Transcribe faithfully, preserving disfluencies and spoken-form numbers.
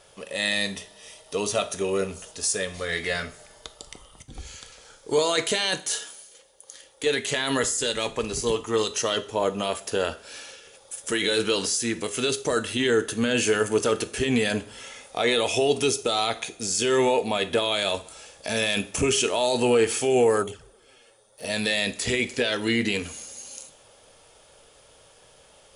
and those have to go in the same way again. Well, I can't get a camera set up on this little Gorilla tripod enough to for you guys to be able to see, but for this part here to measure without the pinion, I gotta hold this back, zero out my dial, and then push it all the way forward and then take that reading.